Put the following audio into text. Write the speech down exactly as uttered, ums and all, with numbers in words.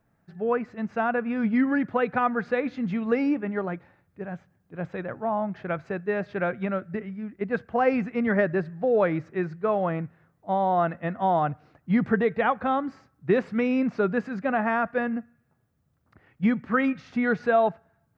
voice inside of you. You replay conversations. You leave and you're like, did I did I say that wrong? Should I have said this? Should I, you know, you, it just plays in your head. This voice is going on and on. You predict outcomes. This means, so this is going to happen. You preach to yourself